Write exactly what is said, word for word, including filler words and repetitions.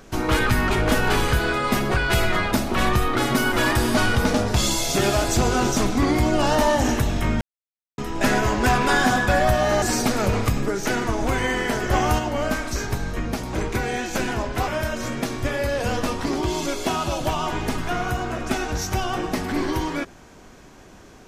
Till I turn to moonlight and I'm at my best, pressing the wind onwards, the grace and a present, yeah, the groove before the walk, to the storm, groove.